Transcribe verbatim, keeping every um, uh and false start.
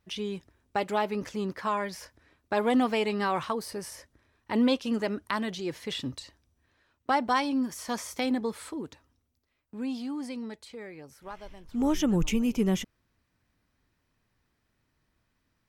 by driving clean cars, by renovating our houses and making them energy efficient, by buying sustainable food, reusing materials rather than... Možemo učiniti naše